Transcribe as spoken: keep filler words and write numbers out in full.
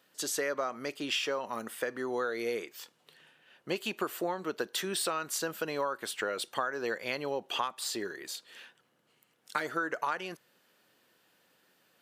to say about Mickey's show on February eighth. Mickey performed with the Tucson Symphony Orchestra as part of their annual pop series. I heard audience